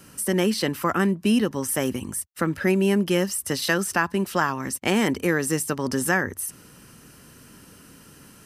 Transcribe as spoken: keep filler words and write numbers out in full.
Destination for unbeatable savings, from premium gifts to show-stopping flowers and irresistible desserts.